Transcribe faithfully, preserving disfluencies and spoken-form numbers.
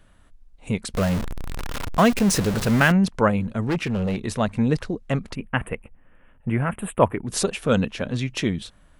He explained, "I consider that a man's brain originally is like a little empty attic, and you have to stock it with such furniture as you choose.